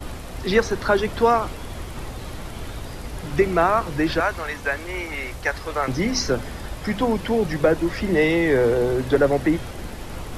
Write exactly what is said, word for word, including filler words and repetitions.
Je veux dire, cette trajectoire démarre déjà dans les années quatre-vingt-dix, plutôt autour du bas Dauphiné, euh, de l'avant-pays